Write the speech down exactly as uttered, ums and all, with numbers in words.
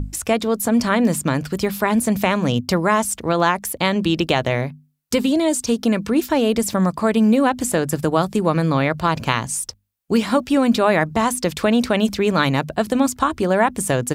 scheduled some time this month with your friends and family to rest, relax, and be together. Davina is taking a brief hiatus from recording new episodes of the Wealthy Woman Lawyer podcast. We hope you enjoy our best of twenty twenty-three lineup of the most popular episodes of